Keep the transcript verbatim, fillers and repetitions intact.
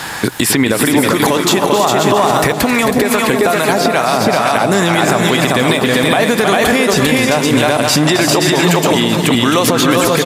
있습니다. 그리고 그 거치 또한 대통령께서 결단을 하시라라는 의미를 담고 있기 때문에 말 그대로 퇴진입니다. 진지를 조금 좀 물러서시면 좋겠다.